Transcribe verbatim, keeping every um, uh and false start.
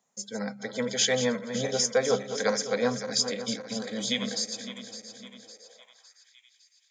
Таким решениям недостает транспарентности и инклюзивности.